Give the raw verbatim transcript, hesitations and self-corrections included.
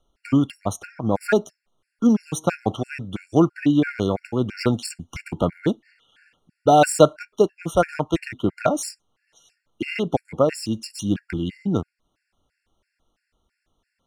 deux, trois stars, mais en fait, une star entourée de role-players et entourée de personnes qui sont plutôt tapées, bah, ça peut peut-être te faire un peu quelques places, et pourquoi pas essayer de titiller le green.